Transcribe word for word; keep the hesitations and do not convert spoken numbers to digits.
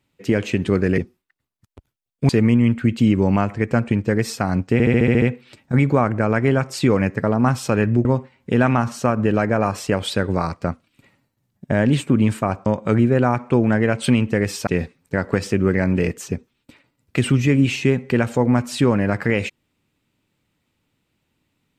al centro delle un meno intuitivo ma altrettanto interessante riguarda la relazione tra la massa del buco e la massa della galassia osservata. Eh, gli studi infatti hanno rivelato una relazione interessante tra queste due grandezze, che suggerisce che la formazione e la crescita